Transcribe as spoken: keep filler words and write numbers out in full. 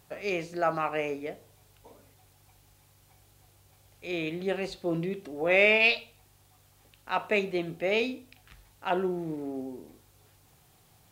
és la marelle. E li ha rispondut, uè, a pei d'en pei, allo